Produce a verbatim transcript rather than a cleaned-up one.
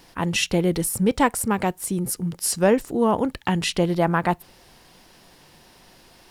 anstelle des Mittagsmagazins um zwölf Uhr und anstelle der Magazine